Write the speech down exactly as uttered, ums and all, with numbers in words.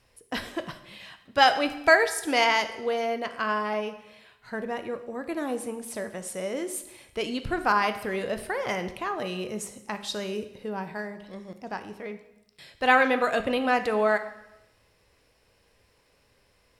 But we first met when I heard about your organizing services that you provide through a friend. Callie is actually who I heard mm-hmm. about you through. But I remember opening my door